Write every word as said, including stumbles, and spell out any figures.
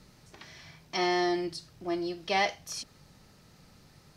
And when you get